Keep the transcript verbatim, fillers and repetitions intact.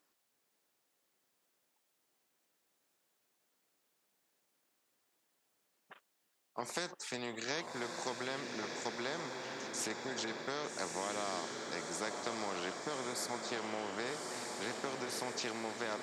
En fait, fenugrec, le problème le problème, c'est que j'ai peur et voilà, exactement, j'ai peur de sentir mauvais, j'ai peur de sentir mauvais